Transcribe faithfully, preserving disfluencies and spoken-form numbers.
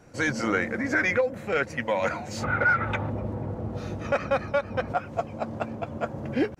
Italy, and he's only gone thirty miles.